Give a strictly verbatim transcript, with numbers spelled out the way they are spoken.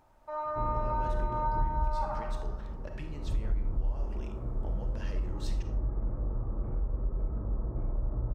Although most people agree with this in principle, opinions vary wildly on what behavioural situation.